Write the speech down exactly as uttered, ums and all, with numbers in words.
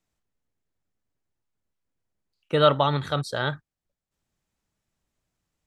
كده أربعة من خمسة، ها.